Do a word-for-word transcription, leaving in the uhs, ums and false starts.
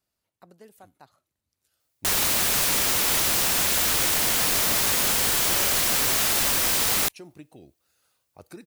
Абдель-Фаттах. В чем прикол? Открыть